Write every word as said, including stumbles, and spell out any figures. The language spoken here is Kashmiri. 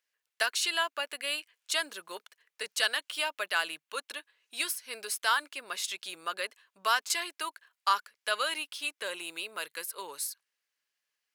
تکھشِلا پتہٕ گٔیۍ چنٛدرٛگُپت تہٕ چَانکیہ پَٹالی پُتر یُس ہِنٛدُستان کہِ مشرقی مگدھ بادشٲہِیتُک اکھ توٲریٖخی تٔعلیٖمی مرکز اوس۔